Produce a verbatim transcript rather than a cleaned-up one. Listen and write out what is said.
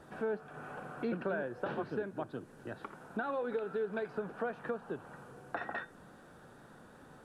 First eclairs, that was simple. Button, yes. Now what we've got to do is make some fresh custard.